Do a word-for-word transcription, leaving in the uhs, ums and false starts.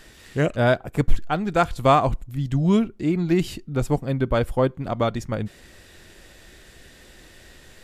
Ja. Äh, angedacht war auch wie du ähnlich das Wochenende bei Freunden, aber diesmal in